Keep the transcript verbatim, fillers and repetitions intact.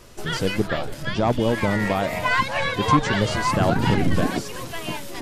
and said goodbye. A job well done by all. The teacher, Missus Stout, put it best.